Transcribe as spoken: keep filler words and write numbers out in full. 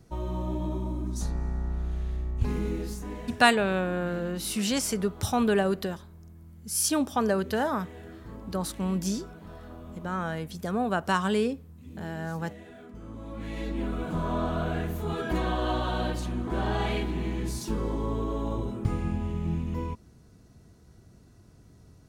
Le principal euh, sujet, c'est de prendre de la hauteur. Si on prend de la hauteur dans ce qu'on dit, eh ben, évidemment, on va parler, euh, on va...